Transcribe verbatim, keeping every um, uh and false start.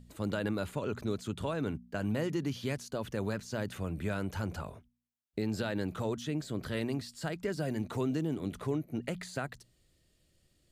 von deinem Erfolg nur zu träumen, dann melde dich jetzt auf der Website von Björn Tantau. In seinen Coachings und Trainings zeigt er seinen Kundinnen und Kunden exakt,